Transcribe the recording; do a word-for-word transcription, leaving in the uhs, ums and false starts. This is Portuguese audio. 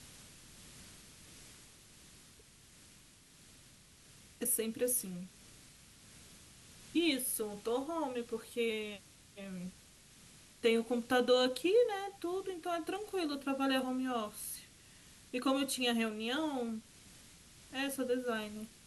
É sempre assim. Isso, tô home, porque é, tenho o computador aqui, né? Tudo, então é tranquilo trabalhar home office. E como eu tinha reunião, é, sou designer.